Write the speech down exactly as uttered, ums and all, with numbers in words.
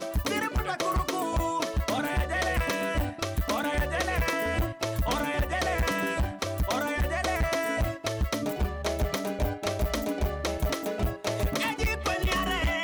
Tire puta kuruku. Ora ya dele, ora ya dele, ora ya dele, ora ya dele. Eji panyare,